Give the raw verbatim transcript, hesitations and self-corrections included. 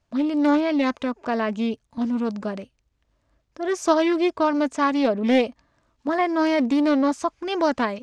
मैले नयाँ ल्यापटपका लागि अनुरोध गरेँ तर सहयोगी कर्मचारीहरूले मलाई नयाँ दिन नसक्ने बताए।